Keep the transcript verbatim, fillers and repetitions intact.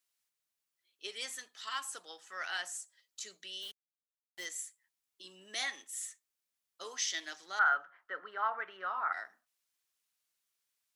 It isn't possible for us to be this immense ocean of love that we already are.